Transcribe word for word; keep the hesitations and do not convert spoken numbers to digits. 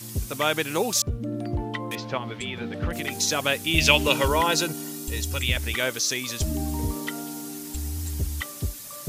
at the moment, and also this time of year that the cricketing summer is on the horizon. There's plenty happening overseas as well.